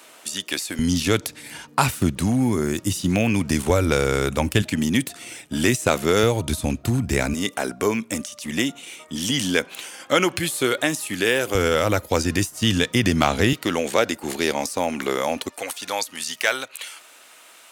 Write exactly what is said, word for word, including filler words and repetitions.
La musique se mijote à feu doux et Simon nous dévoile dans quelques minutes les saveurs de son tout dernier album intitulé L'Île. Un opus insulaire à la croisée des styles et des marées que l'on va découvrir ensemble entre confidences musicales